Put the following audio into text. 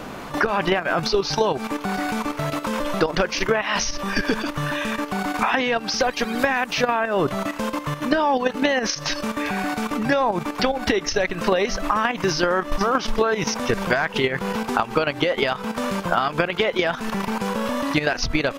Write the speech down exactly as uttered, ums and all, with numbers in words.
God damn it, I'm so slow. Don't touch the grass. I am such a mad child. No, it missed. No, don't take second place. I deserve first place. Get back here. I'm gonna get ya. I'm gonna get ya. Give me that speed up.